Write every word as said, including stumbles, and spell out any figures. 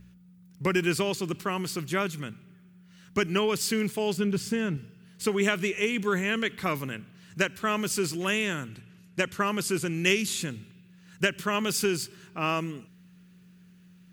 but it is also the promise of judgment. But Noah soon falls into sin. So we have the Abrahamic covenant that promises land, that promises a nation, that promises um,